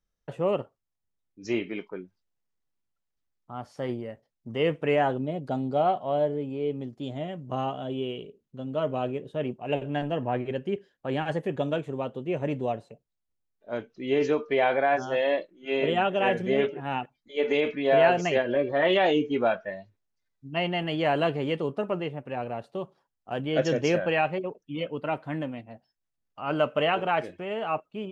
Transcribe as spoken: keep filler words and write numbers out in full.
Sure. जी बिल्कुल। हाँ सही है। देवप्रयाग में गंगा और ये मिलती हैं, भा ये गंगा और भागी सॉरी अलकनंदा और भागीरथी, और यहाँ से फिर गंगा की शुरुआत होती है हरिद्वार से। अ, तो ये जो प्रयागराज हाँ, है, ये अ, प्रयागराज में, देव हाँ। ये देव प्रयाग प्रयाग से नहीं, अलग है या एक ही बात है? नहीं नहीं नहीं, ये अलग है, ये तो उत्तर प्रदेश में प्रयागराज तो। और ये जो अच्छा देव अच्छा। प्रयाग है ये ये उत्तराखंड में है। अल प्रयागराज ओके। पे आपकी